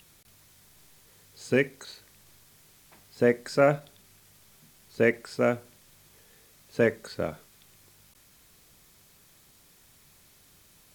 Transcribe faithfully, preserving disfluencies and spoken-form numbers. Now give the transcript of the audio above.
sex, sexa, sexa, sexa.